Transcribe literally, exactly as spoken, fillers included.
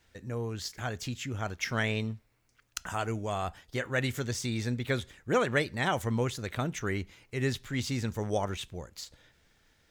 that knows how to teach you how to train, how to uh, get ready for the season. Because really right now, for most of the country, it is preseason for water sports.